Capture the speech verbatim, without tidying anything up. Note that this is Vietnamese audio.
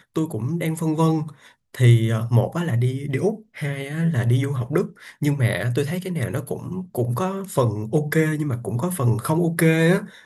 Tôi cũng đang phân vân. Thì ờ, một á là đi đi Úc, hai á là đi du học Đức. Nhưng mà tôi thấy cái nào nó cũng cũng có phần ok, nhưng mà cũng có phần không ok á.